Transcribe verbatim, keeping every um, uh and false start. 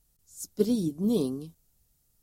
spridning